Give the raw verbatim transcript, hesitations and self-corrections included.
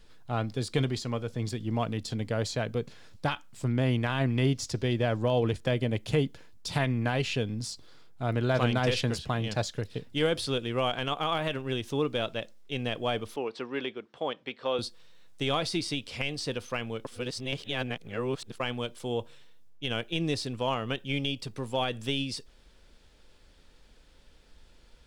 Um, there's going to be some other things that you might need to negotiate, but that for me now needs to be their role if they're going to keep ten nations, um, eleven playing nations test playing yeah. test cricket. You're absolutely right, and I, I hadn't really thought about that in that way before. It's a really good point, because the I C C can set a framework for this, the framework for, you know, in this environment, you need to provide these